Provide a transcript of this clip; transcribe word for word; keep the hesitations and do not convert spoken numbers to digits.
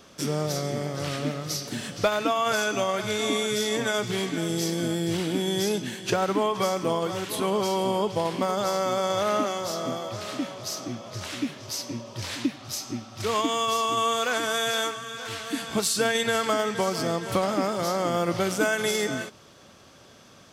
بلا الهی نبینی کرب و بلای تو با من دوره حسین من بازم پر بزنید